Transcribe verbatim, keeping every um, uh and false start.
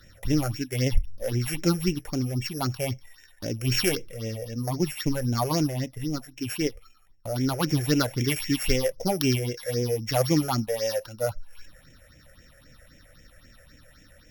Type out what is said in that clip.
Plinganti dene rizi gavzi ki thoni gamshi langke gishe magu chume nawa ne Plinganti gishe nawa juzela tele shiche kongi jazum lambe tanda